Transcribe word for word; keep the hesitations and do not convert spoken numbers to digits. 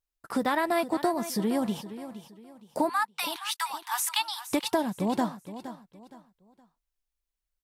くだらないことをするより、困っている人を助けに行ってきたらどうだ。